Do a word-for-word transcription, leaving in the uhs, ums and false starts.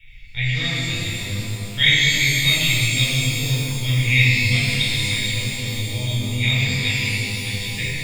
I drove to the door, frantically clutching the metal door with one hand and buttressing myself to the wall with the other, ready to stick.